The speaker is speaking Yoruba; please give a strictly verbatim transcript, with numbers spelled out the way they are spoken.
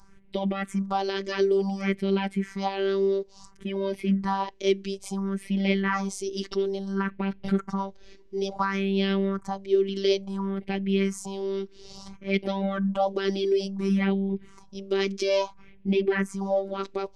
tó bá ti bàlágà ló ní ẹ̀tọ́ láti fẹ́ ara wọn kí wọ́n sì dá ẹbí tí wọ́n sílẹ̀ láìsí ìkànnìlápá kankan nípa ẹ̀yà wọn tàbí orílẹ̀-èdè wọn tàbí ẹ̀sìn wọn. Ẹ̀tọ́ wọn dọ́gba nínú ìgbéyàwó ìbàjẹ́ nígbà tí wọ́n wà papọ̀.